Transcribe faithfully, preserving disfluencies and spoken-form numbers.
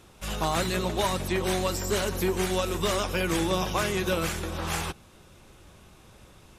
عن الغاتئ والساتئ والباحر وحيدا